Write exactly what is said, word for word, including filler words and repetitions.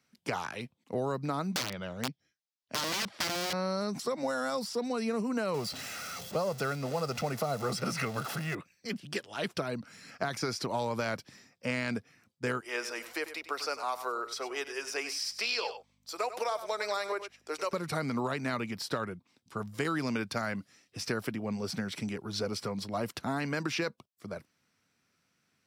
guy or a non-binary, uh, somewhere else, somewhere, you know, who knows? Well, if they're in the one of the twenty-five, Rosetta's going to work for you. And you get lifetime access to all of that. And there is a fifty percent offer, so it is a steal. So don't put off learning language. There's no better time than right now to get started. For a very limited time, Hysteria fifty-one listeners can get Rosetta Stone's lifetime membership for that